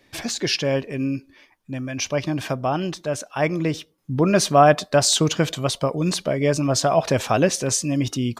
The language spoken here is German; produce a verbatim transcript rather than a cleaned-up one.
festgestellt in, in dem entsprechenden Verband, dass eigentlich bundesweit das zutrifft, was bei uns bei Gelsenwasser auch der Fall ist, dass nämlich die